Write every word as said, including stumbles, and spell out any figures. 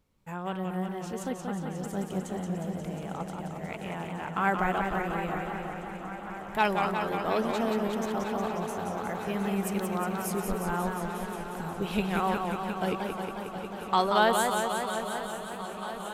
out, and it's just like fun. Just like it's the end of the day all together. And our bridal party got along really well with each other, which was helpful. Also, our families get along super well. Uh, we hang out like all of us.